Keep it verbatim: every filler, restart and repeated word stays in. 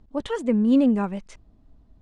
What was the meaning of it?